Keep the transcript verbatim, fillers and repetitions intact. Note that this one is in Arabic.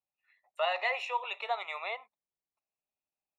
فجالي شغل كده من يومين